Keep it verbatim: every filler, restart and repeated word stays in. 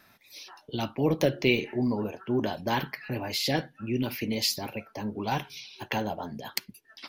La porta té una obertura d'arc rebaixat i una finestra rectangular a cada banda.